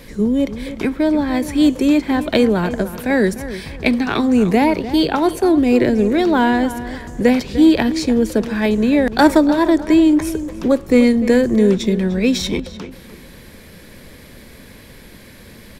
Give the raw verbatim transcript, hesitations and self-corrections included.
to it and realized he did have a lot of thirst. And not only that, he also made us realize that he actually was a pioneer of a lot of things within the new generation.